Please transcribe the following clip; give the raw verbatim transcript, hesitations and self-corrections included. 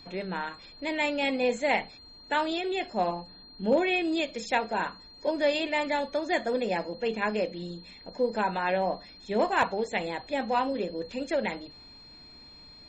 တွင်းမှာနှစ်နိုင်ငံနယ်စပ်တောင်ရင်းမြစ်ခေါ်မိုးရေးမြစ်တစ်လျှောက်ကကုန်သွယ်ရေးလမ်းကြောင်းသုံးဆယ့်သုံးနေရာကိုပိတ်ထားခဲ့ပြီးအခုအခါမှာတော့ယောဂပိုးဆိုင်ရာပြန့်ပွားမှုတွေကိုထိန်းချုပ်နိုင်ပြီ